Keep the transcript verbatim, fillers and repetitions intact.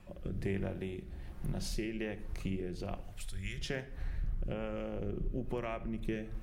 delali naselje, ki je za obstoječe uh, uporabnike